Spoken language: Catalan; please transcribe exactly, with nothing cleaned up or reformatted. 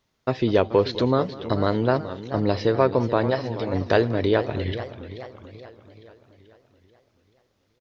Una filla pòstuma, Amanda, amb la seva companya sentimental Maria Paler.